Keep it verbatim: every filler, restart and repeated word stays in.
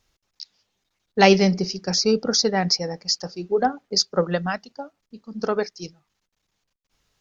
La identificació i procedència d'aquesta figura és problemàtica i controvertida.